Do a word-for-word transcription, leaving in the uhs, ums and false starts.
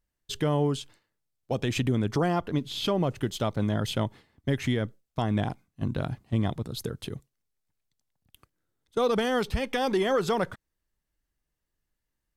goes, what they should do in the draft. I mean, so much good stuff in there. So make sure you find that and uh, hang out with us there too. So the Bears take on the Arizona